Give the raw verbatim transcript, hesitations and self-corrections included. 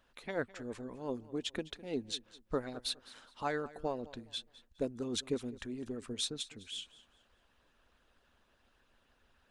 character of her own, which contains, perhaps, higher qualities than those given to either of her sisters.